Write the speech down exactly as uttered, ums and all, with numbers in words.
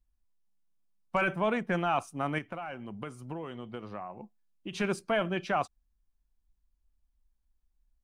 перетворити нас на нейтральну, беззбройну державу і через певний час